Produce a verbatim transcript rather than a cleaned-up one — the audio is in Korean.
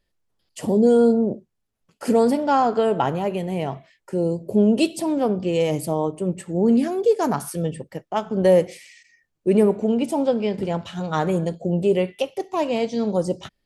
저는 그런 생각을 많이 하긴 해요. 그 공기청정기에서 좀 좋은 향기가 났으면 좋겠다. 근데 왜냐면 공기청정기는 그냥 방 안에 있는 공기를 깨끗하게 해주는 거지.